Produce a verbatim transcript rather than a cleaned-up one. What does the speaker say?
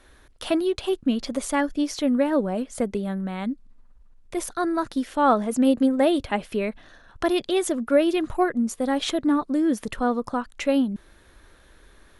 "Can you take me to the South Eastern Railway?" said the young man. "This unlucky fall has made me late, I fear, but it is of great importance that I should not lose the twelve o'clock train."